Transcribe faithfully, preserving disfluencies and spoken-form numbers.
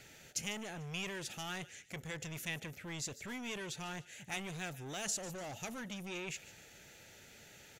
ten meters high compared to the Phantom three's three meters high, and you'll have less overall hover deviation